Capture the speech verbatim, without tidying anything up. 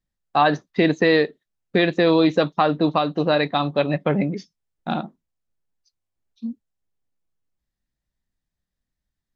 आज फिर से फिर से वही सब फालतू फालतू सारे काम करने पड़ेंगे। हाँ।